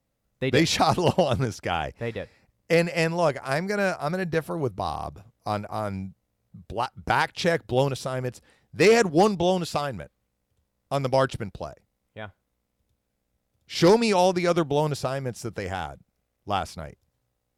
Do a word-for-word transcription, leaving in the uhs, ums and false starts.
They did. They shot low on this guy. They did. And and look, I'm gonna I'm gonna differ with Bob on on black, back check blown assignments. They had one blown assignment on the Marchman play. Yeah. Show me all the other blown assignments that they had last night.